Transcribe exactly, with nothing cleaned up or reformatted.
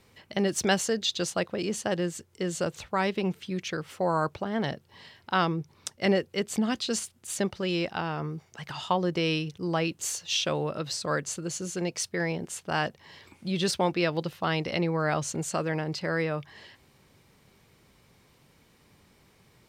And its message, just like what you said, is is a thriving future for our planet. Um, and it, it's not just simply um, like a holiday lights show of sorts. So this is an experience that you just won't be able to find anywhere else in Southern Ontario.